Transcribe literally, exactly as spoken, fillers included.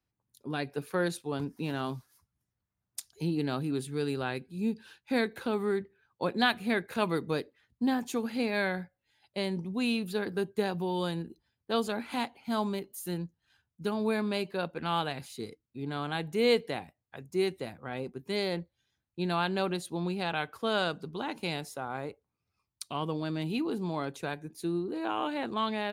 like the first one, you know, he, you know, he was really like, you hair covered, or not hair covered, but natural hair and weaves are the devil, and those are hat helmets, and don't wear makeup and all that shit, you know. And I did that. I did that, right? But then, you know, I noticed when we had our club, the Black Hand side, all the women he was more attracted to, they all had long ass